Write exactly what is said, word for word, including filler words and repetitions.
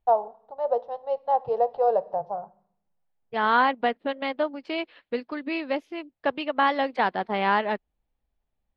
बताओ, तुम्हें बचपन में इतना अकेला क्यों लगता था? यार बचपन में तो मुझे बिल्कुल भी वैसे कभी कभार लग जाता था यार।